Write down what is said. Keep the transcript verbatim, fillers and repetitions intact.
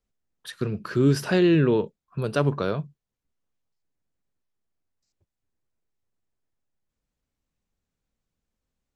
혹시 그럼 그 스타일로 한번 짜볼까요?